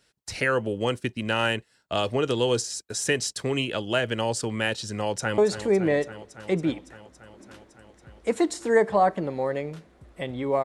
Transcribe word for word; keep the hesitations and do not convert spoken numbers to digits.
terrible one fifty-nine. Uh, one of the lowest since twenty eleven. Also matches an all-time. I was to admit, hey, Beep, if it's three o'clock in the morning and you are